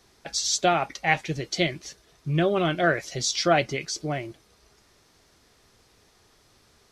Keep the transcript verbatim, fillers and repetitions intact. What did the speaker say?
Stopped after the tenth, no one on Earth has tried to explain.